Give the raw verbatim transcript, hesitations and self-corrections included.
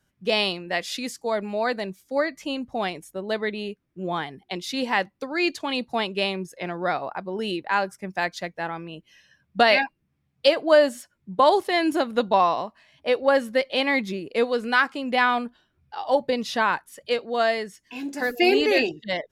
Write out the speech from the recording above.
game that she scored more than fourteen points, the Liberty won. And she had three twenty-point games in a row, I believe. Alex can fact check that on me. But yeah. It was both ends of the ball. It was the energy. It was knocking down open shots. It was and her leadership.